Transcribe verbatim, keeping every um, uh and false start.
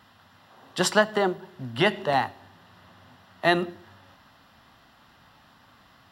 Just let them get that. And